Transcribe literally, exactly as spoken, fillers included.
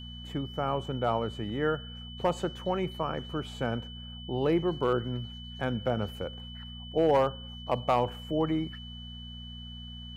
two thousand dollars a year, plus a twenty-five percent labor burden and benefit, or about forty